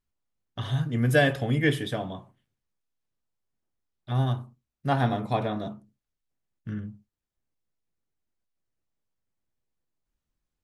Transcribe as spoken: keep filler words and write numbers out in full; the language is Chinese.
啊，你们在同一个学校吗？啊，那还蛮夸张的。嗯